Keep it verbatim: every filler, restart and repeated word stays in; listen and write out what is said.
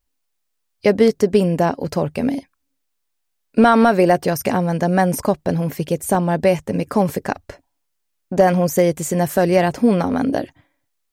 Jag byter binda och torkar mig. Mamma vill att jag ska använda menskoppen hon fick i ett samarbete med Comfy Cup. Den hon säger till sina följare att hon använder.